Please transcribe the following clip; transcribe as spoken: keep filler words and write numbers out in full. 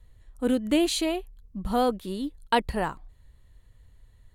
ऋद्देशे भ गी अठरा